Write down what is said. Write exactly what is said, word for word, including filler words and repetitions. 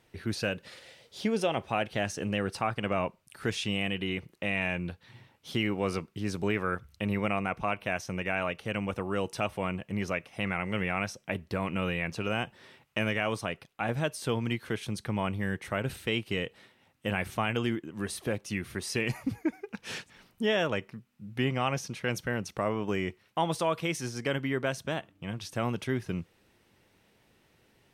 who said he was on a podcast and they were talking about Christianity, and he was a he's a believer, and he went on that podcast and the guy like hit him with a real tough one, and he's like, hey man, I'm gonna be honest, I don't know the answer to that. And the guy was like, I've had so many Christians come on here try to fake it, and I finally respect you for saying yeah, like being honest and transparent is probably almost all cases is going to be your best bet, you know, just telling the truth. And